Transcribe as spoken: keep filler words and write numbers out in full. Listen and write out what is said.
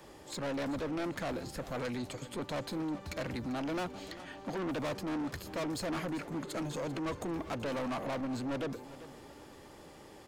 استراليا مدبنا كاله استفارلي تحطوتاتن قريبنا لنا نقول مدباتنا مكتتال مسانا حبيركم كتصنح سعود دمكم عبدالله ونقراب نزمدب